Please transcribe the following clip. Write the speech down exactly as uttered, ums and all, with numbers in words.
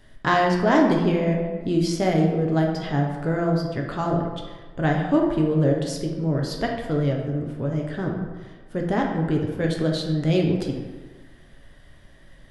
I was glad to hear you say you would like to have girls at your college, but I hope you will learn to speak more respectfully of them before they come, for that will be the first lesson they will teach.